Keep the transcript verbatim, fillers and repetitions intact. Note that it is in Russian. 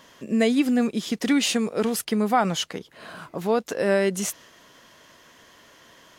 наивным и хитрющим русским Иванушкой. Вот э, действительно